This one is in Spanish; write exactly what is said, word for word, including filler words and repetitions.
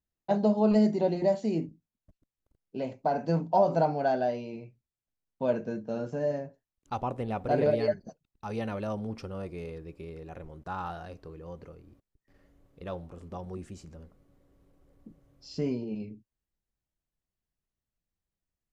Dos goles de tiro libre así, les parte otra moral ahí fuerte. Entonces, Aparte en la la previa rivalidad. habían, habían hablado mucho, ¿no? De que, de que la remontada, esto que lo otro, y era un resultado muy difícil también. Sí,